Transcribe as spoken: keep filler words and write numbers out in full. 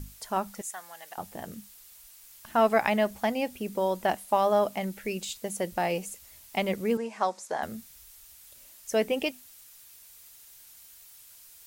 talk to someone about them. However, I know plenty of people that follow and preach this advice, and it really helps them. So I think it